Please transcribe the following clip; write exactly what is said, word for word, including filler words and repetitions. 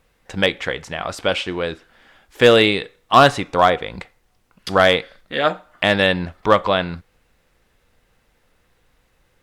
to make trades now, especially with Philly honestly thriving, right? Yeah. And then Brooklyn